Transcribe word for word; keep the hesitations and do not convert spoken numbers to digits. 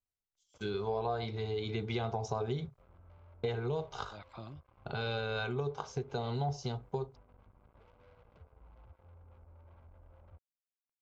Ce- voilà, il est, il est bien dans sa vie. Et l'autre, D'accord. euh, l'autre, c'est un ancien pote.